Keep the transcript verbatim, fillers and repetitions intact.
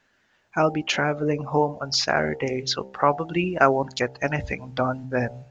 I'll be travelling home on Saturday, so probably I won't get anything done then.